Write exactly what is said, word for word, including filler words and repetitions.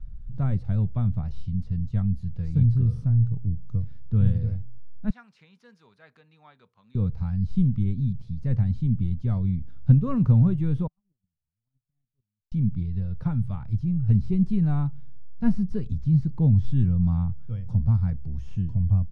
代才有办法形成这样子的一个，甚至三个五个。对，对对，那像前一阵子我在跟另外一个朋友谈性别议题，在谈性别教育，很多人可能会觉得说，性别的看法已经很先进啦、啊，但是这已经是共识了吗？对，恐怕还不是，恐怕不